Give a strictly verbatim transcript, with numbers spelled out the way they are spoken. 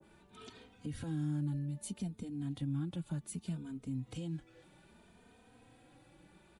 Efa nanome antsika ny tenin'Andriamanitra fa antsika manteny tena.